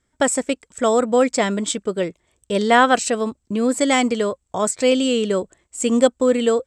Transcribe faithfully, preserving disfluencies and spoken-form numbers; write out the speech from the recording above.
Pacific floorball ചാമ്പ്യൻഷിപ്പുകൾ എല്ലാ വർഷവും ന്യൂസിലാൻഡിലോ ഓസ്ട്രേലിയയിലോ സിംഗപ്പൂരിലോ